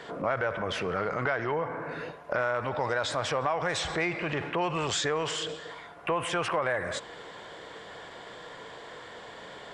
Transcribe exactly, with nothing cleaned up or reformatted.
não é, Beto Massura? Angariou uh, no Congresso Nacional o respeito de todos os seus, todos os seus colegas.